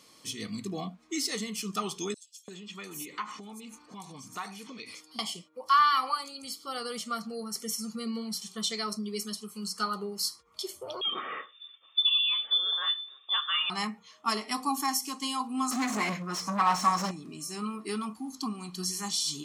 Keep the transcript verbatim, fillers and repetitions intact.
é muito bom. E se a gente juntar os dois, a gente vai unir a fome com a vontade de comer. Hash. Ah, o anime exploradores de masmorras precisam comer monstros pra chegar aos níveis mais profundos do calabouço. Que fome. Né? Olha, eu confesso que eu tenho algumas reservas com relação aos animes. Eu não, eu não curto muito os exageros.